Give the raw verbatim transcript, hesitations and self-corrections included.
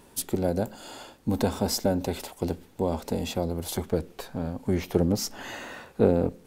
Kunlarda mutaxassislarni taklif qilib bu haqda inshaalloh bir suhbat uyushtiramiz.